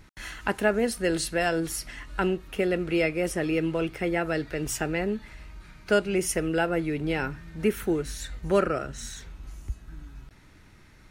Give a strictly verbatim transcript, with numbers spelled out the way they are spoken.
A través dels vels amb què l'embriaguesa li embolcallava el pensament, tot li semblava llunyà, difús, borrós.